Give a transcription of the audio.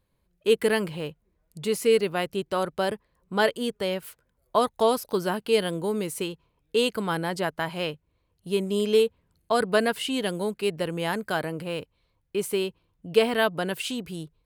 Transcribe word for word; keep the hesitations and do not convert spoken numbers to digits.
ایک رنگ ہے جسے روایتی طور پر مرئی طیف اور قوس قزح کے رنگوں میں سے ایک مانا جاتا ہے یہ نیلے اور بنفشی رنگوں کے درمیان کا رنگ ہے اسے گہرا بنفشی بھی